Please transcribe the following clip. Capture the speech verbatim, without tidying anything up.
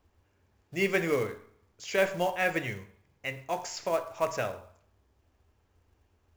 Niven Road, Strathmore Avenue and Oxford Hotel.